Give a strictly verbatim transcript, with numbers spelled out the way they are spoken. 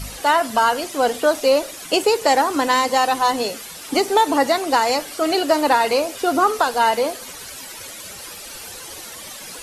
लगातार बाईस वर्षों से इसी तरह मनाया जा रहा है, जिसमें भजन गायक सुनील गंगराड़े, शुभम पगारे,